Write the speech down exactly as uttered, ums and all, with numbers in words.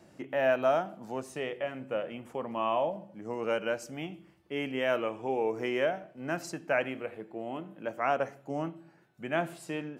ela, você, أنت informal اللي هو غير رسمي. اللي ela هو وهي نفس التعريب رح يكون. الأفعال رح تكون بنفس